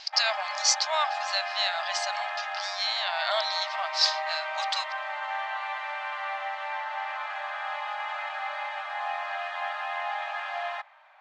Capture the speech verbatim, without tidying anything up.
docteur en histoire, vous avez euh, récemment publié euh, un livre, euh, Auto...